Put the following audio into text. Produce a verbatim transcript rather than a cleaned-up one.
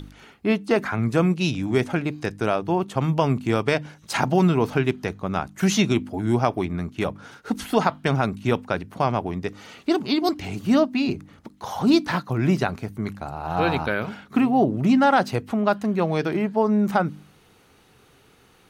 일제강점기 이후에 설립됐더라도 전범 기업의 자본으로 설립됐거나 주식을 보유하고 있는 기업, 흡수합병한 기업까지 포함하고 있는데 이런 일본 대기업이 거의 다 걸리지 않겠습니까? 그러니까요. 그리고 우리나라 제품 같은 경우에도 일본산